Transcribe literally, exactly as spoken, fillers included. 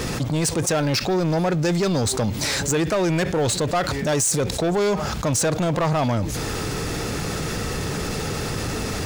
Дні спеціальної школи номер дев'яносто завітали не просто так, а й з святковою концертною програмою.